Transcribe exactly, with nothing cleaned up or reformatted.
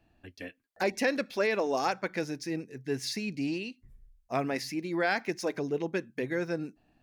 liked it. I tend to play it a lot because it's in the C D on my C D rack. It's like a little bit bigger than